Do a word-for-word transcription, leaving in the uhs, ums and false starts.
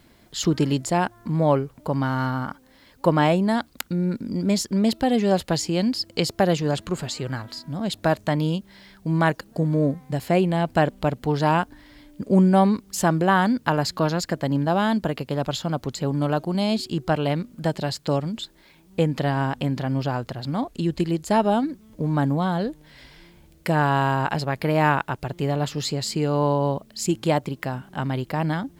s'utilitza molt com a, com a eina, més, més per ajudar els pacients, és per ajudar els professionals, no? És per tenir un marc comú de feina, per, per posar un nom semblant a les coses que tenim davant, perquè aquella persona potser un no la coneix i parlem de trastorns entre, entre nosaltres, no? I utilitzàvem un manual que es va crear a partir de l'Associació Psiquiàtrica Americana,